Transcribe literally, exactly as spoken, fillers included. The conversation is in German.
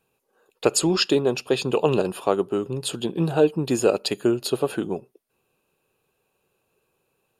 Dazu stehen entsprechende Online-Fragebögen zu den Inhalten dieser Artikel zur Verfügung.